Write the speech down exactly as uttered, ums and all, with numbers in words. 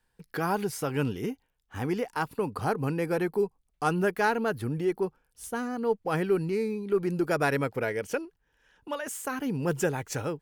Karl सगनले हामीले आफ्नो घर भन्ने गरेको अन्धकारमा झुन्डिएको सानो पहेँलो निलो बिन्दुका बारेमा कुरा गर्छन्। मलाई साह्रै मज्जा लाग्छ हौ।